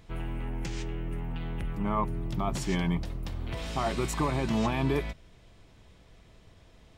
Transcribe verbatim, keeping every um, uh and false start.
No, not seeing any. All right, let's go ahead and land it.